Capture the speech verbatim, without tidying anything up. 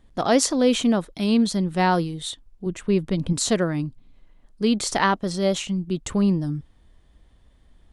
The isolation of aims and values, which we've been considering, leads to opposition between them.